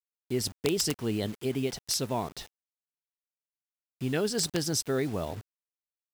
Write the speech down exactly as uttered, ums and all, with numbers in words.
is basically an idiot savant. He knows his business very well,